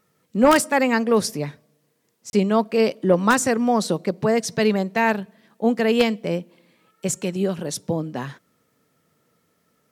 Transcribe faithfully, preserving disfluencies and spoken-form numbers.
no estar en angustia, sino que lo más hermoso que puede experimentar un creyente es que Dios responda.